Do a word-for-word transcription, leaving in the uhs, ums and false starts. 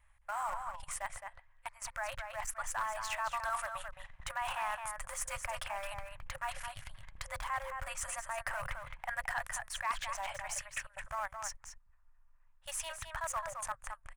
Oh, he said, and his bright, restless eyes traveled over me, to my hands, to the stick I carried, to my feet, to the tattered places in my coat, and the cuts and scratches I had received from the thorns. He seemed puzzled at something,